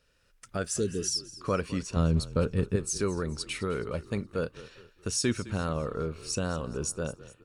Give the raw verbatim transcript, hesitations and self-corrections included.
I've said this quite a few times, but it, it still rings true. I think that the superpower of sound is that